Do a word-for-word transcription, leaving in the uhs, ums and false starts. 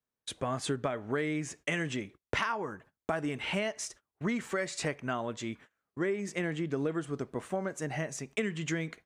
Sponsored by Raze Energy. Powered by the enhanced refresh technology, Raze Energy delivers with a performance-enhancing energy drink